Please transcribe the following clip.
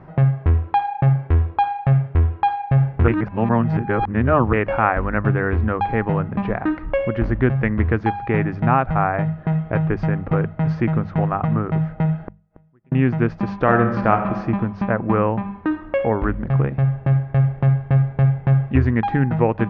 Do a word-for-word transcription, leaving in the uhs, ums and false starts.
Latest Lomron's in a rate high whenever there is no cable in the jack, which is a good thing because if the gate is not high at this input, the sequence will not move. We can use this to start and stop the sequence at will or rhythmically. Using a tuned voltage